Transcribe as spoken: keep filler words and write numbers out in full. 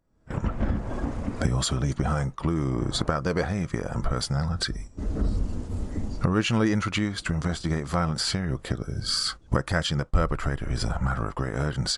They also leave behind clues about their behavior and personality. Originally introduced to investigate violent serial killers, where catching the perpetrator is a matter of great urgency,